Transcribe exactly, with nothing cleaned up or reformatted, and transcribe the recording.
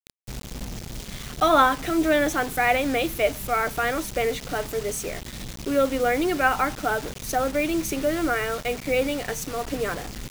Hola, come join us on Friday, May fifth for our final Spanish club for this year. We will be learning about our club, celebrating Cinco de Mayo, and creating a small piñata.